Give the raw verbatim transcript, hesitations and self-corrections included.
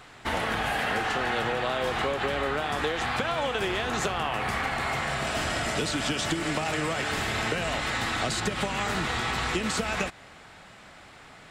They turn the whole Iowa program around. There's Bell into the end zone. This is just student body right. Bell, a stiff arm inside the